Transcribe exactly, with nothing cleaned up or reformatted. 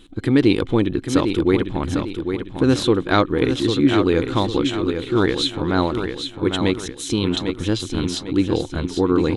A committee appointed itself to wait upon him, for this sort of outrage is usually accomplished with a curious formality, which makes it seem to the participants legal and orderly.